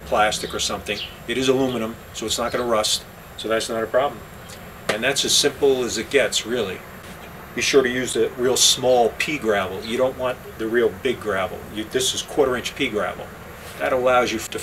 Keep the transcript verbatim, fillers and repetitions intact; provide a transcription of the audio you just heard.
plastic or something. It is aluminum, so it's not going to rust, so that's not a problem. And that's as simple as it gets, really. Be sure to use the real small pea gravel. You don't want the real big gravel. You, this is quarter inch pea gravel. That allows you to